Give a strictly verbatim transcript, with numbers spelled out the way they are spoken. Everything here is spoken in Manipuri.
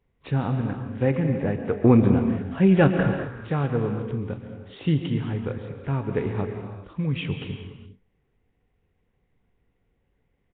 ꯏꯆꯥ ꯑꯃꯅ ꯚꯦꯒꯟ ꯗꯥꯏꯠꯇ ꯑꯣꯟꯗꯨꯅ ꯍꯩ ꯔꯥ ꯈꯛ ꯆꯥꯔꯕ ꯃꯇꯨꯡꯗ ꯁꯤꯈꯤ ꯍꯥꯏꯕ ꯑꯁꯤ ꯇꯥꯕꯗ ꯑꯩꯍꯥꯛ ꯊꯃꯣꯏ ꯁꯣꯛꯈꯤ꯫